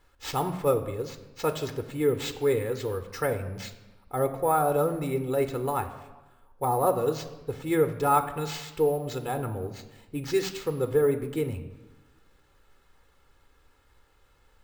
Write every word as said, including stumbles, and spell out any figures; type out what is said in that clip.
Some phobias, such as the fear of squares or of trains, are acquired only in later life, while others, the fear of darkness, storms and animals, exist from the very beginning.